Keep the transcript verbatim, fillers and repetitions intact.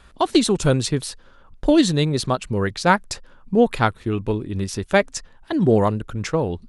Of these alternatives, poisoning is much more exact, more calculable in its effect, and more under control.